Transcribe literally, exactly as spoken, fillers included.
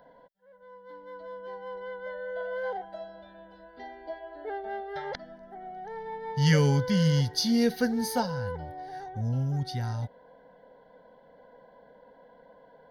有地皆分散，无家。